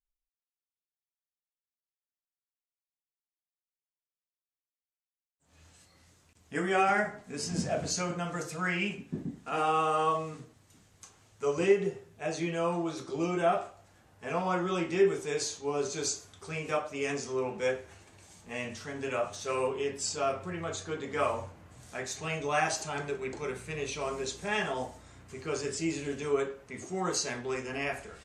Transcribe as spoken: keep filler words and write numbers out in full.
Here we are. This is episode number three. Um, the lid, as you know, was glued up, and all I really did with this was just cleaned up the ends a little bit and trimmed it up. So it's uh, pretty much good to go. I explained last time that we put a finish on this panel because it's easier to do it before assembly than after.